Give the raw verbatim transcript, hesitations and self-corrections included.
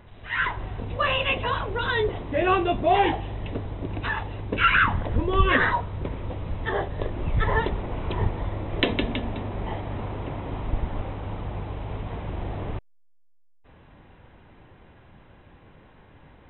Wait, I can't run! Get on the bike! Come on!